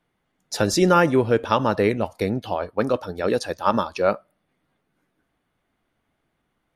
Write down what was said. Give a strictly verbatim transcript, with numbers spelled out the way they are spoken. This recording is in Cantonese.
陳師奶要去跑馬地樂景台搵個朋友一齊打麻雀